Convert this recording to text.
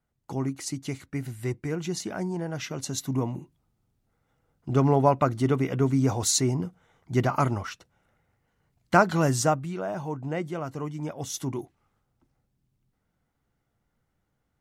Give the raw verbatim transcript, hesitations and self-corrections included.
Kolik si těch piv vypil, že si ani nenašel cestu domů? Domlouval pak dědovi Edovi jeho syn, děda Arnošt. Takhle za bílého dne dělat rodině ostudu.